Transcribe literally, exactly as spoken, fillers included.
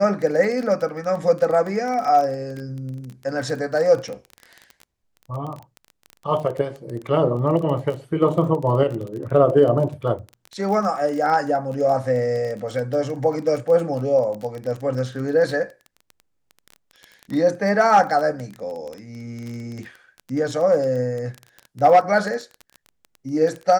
No, el que leí lo terminó en Fuenterrabía en, en el setenta y ocho. Ah, ah, o sea que, es- eh, claro, no lo conocía, es filósofo moderno, digo, relativamente, claro. Sí, bueno, eh, ya, ya murió hace, pues entonces un poquito después murió, un poquito después de escribir ese. Y este era académico y, y eso, eh, daba clases y esta